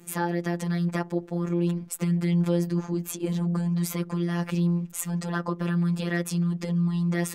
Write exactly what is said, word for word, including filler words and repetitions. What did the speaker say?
S-a arătat înaintea poporului, stând în văzduhuți, rugându-se cu lacrimi. Sfântul acoperământ era ținut în mâini de